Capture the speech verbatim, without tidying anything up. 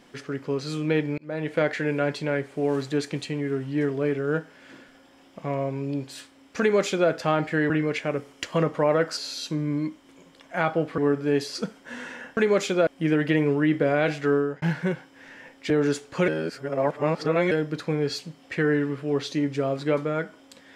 It's pretty close. This was made in, manufactured in nineteen ninety-four. It was discontinued a year later. Um, pretty much at that time period, pretty much had a ton of products. Some Apple were this pretty much at that either getting rebadged or they were just put it between this period before Steve Jobs got back.